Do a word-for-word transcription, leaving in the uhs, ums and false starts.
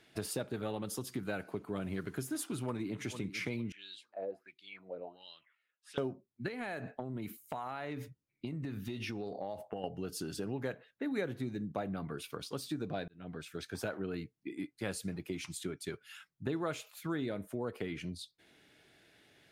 Deceptive Elements. Let's give that a quick run here because this was one of the interesting changes as the game went along. So they had only five individual off-ball blitzes, and we'll get maybe we got to do them by numbers first. Let's do the by the numbers first because that really it has some indications to it too. They rushed three on four occasions.